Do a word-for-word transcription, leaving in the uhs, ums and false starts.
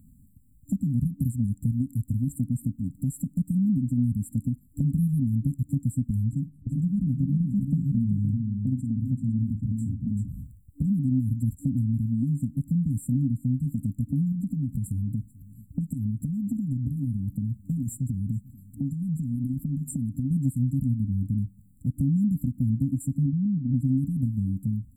che vorrà trasmettervi attraverso questo podcast è tremendo ingegneristico, contrariamente a ciò che si pensa, di avere di prima di immergerci nel meraviglioso e complesso mondo scientifico e tecnologico del presente. Partiamo con l'oggi della Briglia Rotula, e il Soggiore, il viaggio della Fondazione Collegio San Carlo di Modena, attualmente frequenta il secondo anno di ingegneria del veicolo.